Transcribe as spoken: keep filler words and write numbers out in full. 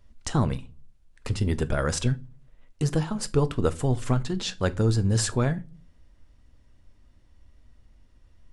"Tell me," continued the barrister, "is the house built with a full frontage like those in this square?"